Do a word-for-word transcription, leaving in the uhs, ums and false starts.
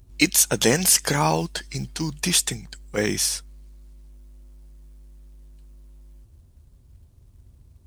It's a dense crowd in two distinct ways.